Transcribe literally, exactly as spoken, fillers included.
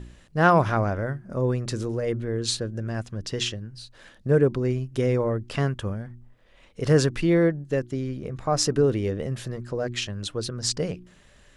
Now, however, owing to the labors of the mathematicians, notably Georg Cantor, it has appeared that the impossibility of infinite collections was a mistake.